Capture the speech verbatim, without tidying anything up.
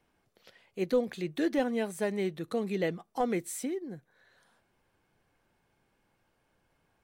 Et donc les deux dernières années de Canguilhem en médecine